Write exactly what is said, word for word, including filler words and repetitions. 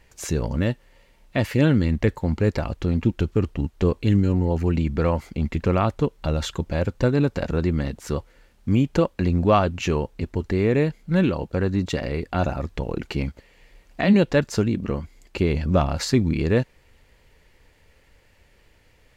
è finalmente completato in tutto e per tutto il mio nuovo libro intitolato Alla scoperta della Terra di Mezzo, mito, linguaggio e potere nell'opera di J R R Tolkien. È il mio terzo libro che va a seguire